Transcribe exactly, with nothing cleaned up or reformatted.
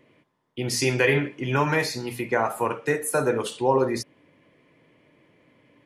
In Sindarin il nome significa "fortezza dello stuolo di Sindarin".